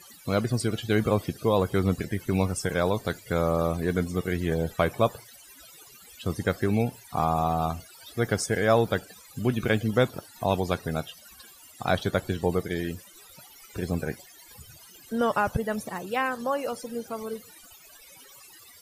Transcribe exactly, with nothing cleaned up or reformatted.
No ja by som si určite vybral fitko, ale keď sme pri tých filmoch a seriáloch, tak uh, jeden z dobrých je Fight Club, čo sa týka filmu. A čo sa týka seriálu, tak buď Breaking Bad, alebo Zaklinač. A ešte taktiež bol dobrý Prison Break. No a pridám sa aj ja, môj osobný favorit